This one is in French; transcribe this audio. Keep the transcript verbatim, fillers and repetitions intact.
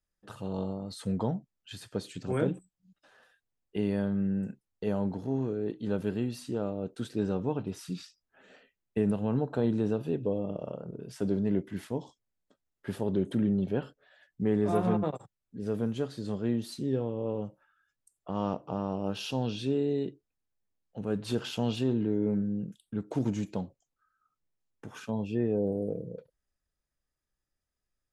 mettre à son gant. Je sais pas si tu te Ouais. rappelles. Et, euh, et en gros, euh, il avait réussi à tous les avoir, les six. Et normalement, quand il les avait, bah, ça devenait le plus fort, plus fort de tout l'univers. Mais les Aven- Ah, les Avengers, ils ont réussi à, à, à changer, on va dire, changer le, le cours du temps pour changer. euh,